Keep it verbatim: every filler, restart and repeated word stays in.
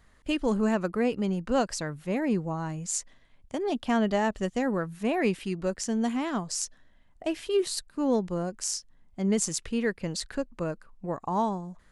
People who have a great many books are very wise. Then they counted up that there were very few books in the house. A few school books and Missus Peterkin's cookbook were all.